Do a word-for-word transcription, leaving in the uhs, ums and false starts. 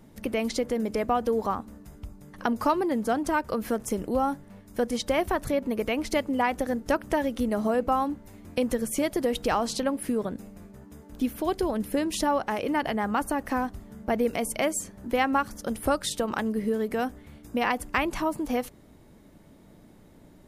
Gedenkstätte mit der Bordura. Am kommenden Sonntag um vierzehn Uhr wird die stellvertretende Gedenkstättenleiterin Doktor Regine Heubaum Interessierte durch die Ausstellung führen. Die Foto- und Filmschau erinnert an ein Massaker, bei dem S S-, Wehrmachts- und Volkssturmangehörige mehr als tausend Häftlinge